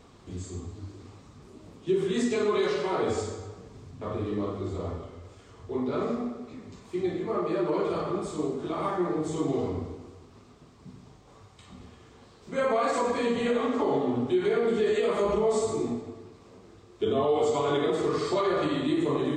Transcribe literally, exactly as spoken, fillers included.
Wieso? Hier fließt ja nur der Schweiß, hatte jemand gesagt. Und dann fingen immer mehr Leute an zu klagen und zu murren. Wer weiß, ob wir hier ankommen? Wir werden hier eher verdursten. Genau, es war eine ganz bescheuerte Idee von